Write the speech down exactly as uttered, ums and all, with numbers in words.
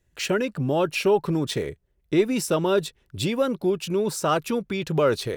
ક્ષણિક મોજશોખનું છે, એવી સમજ જીવનકૂચનું સાચું પીઠબળ છે.